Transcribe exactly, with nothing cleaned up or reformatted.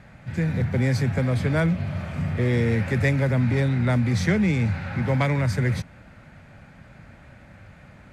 Experiencia internacional, eh, que tenga también la ambición y, y tomar una selección.